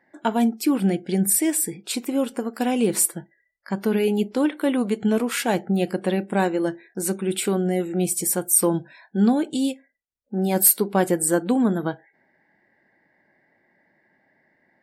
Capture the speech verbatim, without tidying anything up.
авантюрной принцессы Четвертого Королевства, которая не только любит нарушать некоторые правила, заключенные вместе с отцом, но и не отступать от задуманного.